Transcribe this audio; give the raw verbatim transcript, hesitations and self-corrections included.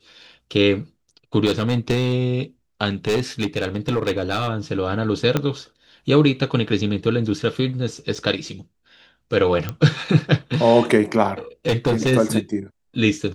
que curiosamente antes literalmente lo regalaban, se lo dan a los cerdos y ahorita con el crecimiento de la industria fitness es carísimo. Pero bueno, Ok, claro. Tiene todo el entonces, li- sentido. listo.